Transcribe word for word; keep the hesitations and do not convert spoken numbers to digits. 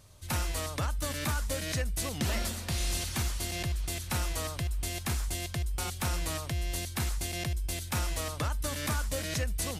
I'm a motherfucker gentleman. I'm a, I'm a, I'm a motherfucker gentleman.